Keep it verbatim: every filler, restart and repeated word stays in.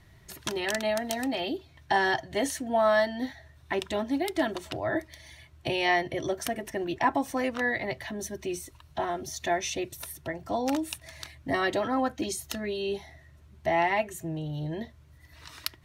Nair, Nair, Nair, Nay. Uh, this one I don't think I've done before, and it looks like it's going to be apple flavor, and it comes with these um, star-shaped sprinkles. Now I don't know what these three bags mean.